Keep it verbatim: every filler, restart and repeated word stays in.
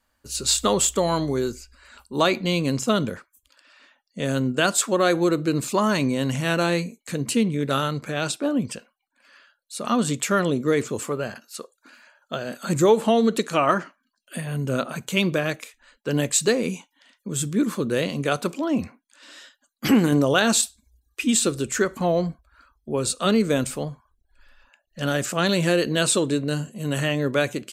It's a snowstorm with lightning and thunder. And that's what I would have been flying in had I continued on past Bennington. So I was eternally grateful for that. So uh, I drove home with the car, and uh, I came back the next day. It was a beautiful day, and got the plane. And the last piece of the trip home was uneventful, and I finally had it nestled in the in the hangar back at